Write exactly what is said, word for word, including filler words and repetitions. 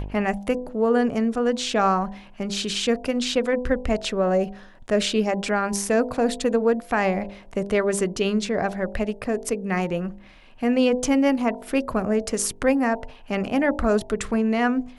and a thick woolen invalid shawl, and she shook and shivered perpetually, though she had drawn so close to the wood fire that there was a danger of her petticoats igniting, and the attendant had frequently to spring up and interpose between them